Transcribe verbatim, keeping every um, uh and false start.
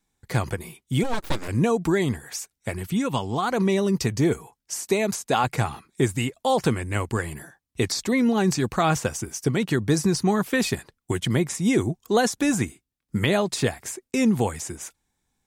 Company. You look for the no-brainers. And if you have a lot of mailing to do, Stamps dot com is the ultimate no-brainer. It streamlines your processes to make your business more efficient, which makes you less busy. Mail checks, invoices,